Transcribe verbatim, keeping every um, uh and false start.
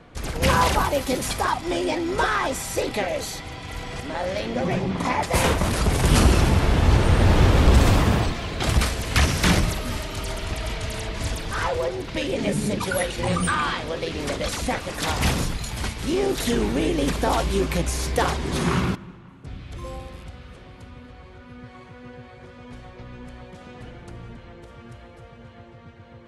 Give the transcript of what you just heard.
Nobody can stop me and my seekers! Malingering peasants! I wouldn't be in this situation if I were leading the Decepticons. You two really thought you could stop me.